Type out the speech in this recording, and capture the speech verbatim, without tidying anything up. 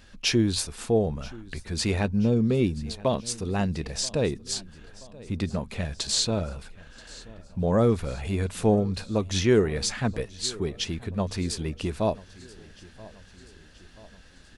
choose the former, because he had no means but the landed estates. He did not care to serve. Moreover, he had formed luxurious habits which he could not easily give up.